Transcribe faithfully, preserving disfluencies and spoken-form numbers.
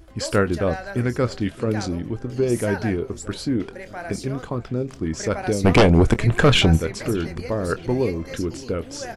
He started up in a gusty frenzy with a vague idea of pursuit, and incontinently sat down again with a concussion that stirred the bar below to its depths.